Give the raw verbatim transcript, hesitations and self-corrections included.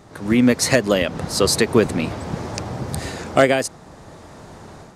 remix headlamp, so stick with me. Alright guys.